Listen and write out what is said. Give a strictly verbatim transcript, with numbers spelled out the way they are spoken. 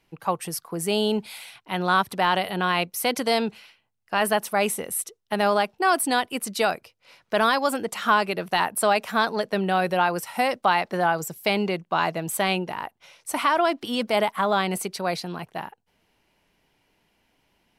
culture's cuisine and laughed about it. And I said to them, guys, that's racist. And they were like, no, it's not. It's a joke. But I wasn't the target of that, so I can't let them know that I was hurt by it, but that I was offended by them saying that. So how do I be a better ally in a situation like that?